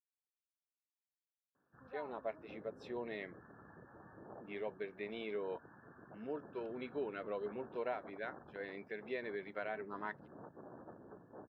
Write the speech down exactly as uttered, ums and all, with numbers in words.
C'è una partecipazione di Robert De Niro molto un'icona proprio, molto rapida, cioè interviene per riparare una macchina